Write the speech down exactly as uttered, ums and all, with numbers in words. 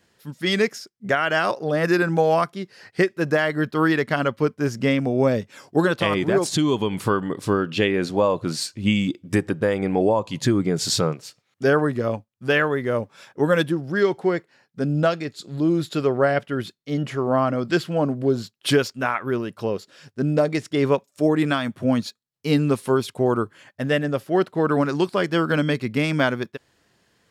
from Phoenix, got out, landed in Milwaukee, hit the dagger three to kind of put this game away. We're going to talk. Hey, real- that's two of them for for Jay as well, because he did the thing in Milwaukee too against the Suns. There we go. There we go. We're going to do real quick. The Nuggets lose to the Raptors in Toronto. This one was just not really close. The Nuggets gave up forty-nine points in the first quarter. And then in the fourth quarter, when it looked like they were going to make a game out of it,